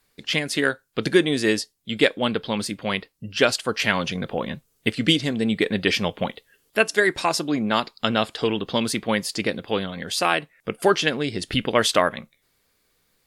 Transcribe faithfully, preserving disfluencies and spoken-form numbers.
chance here, but the good news is you get one diplomacy point just for challenging Napoleon. If you beat him, then you get an additional point. That's very possibly not enough total diplomacy points to get Napoleon on your side, but fortunately his people are starving.